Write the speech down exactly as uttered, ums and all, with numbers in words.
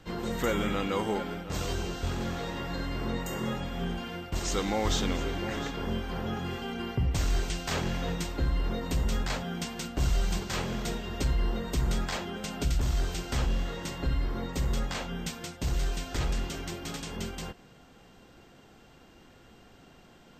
Feeling on the hook. It's emotional.